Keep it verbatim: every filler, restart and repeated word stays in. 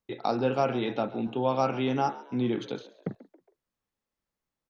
aldergarri eta puntuagarriena nire ustez.